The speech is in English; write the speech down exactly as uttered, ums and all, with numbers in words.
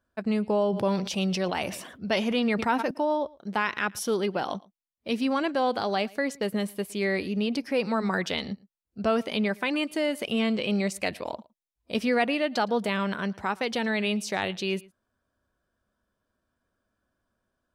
Revenue goal won't change your life, but hitting your profit goal, that absolutely will. If you want to build a life-first business this year, you need to create more margin, both in your finances and in your schedule. If you're ready to double down on profit-generating strategies,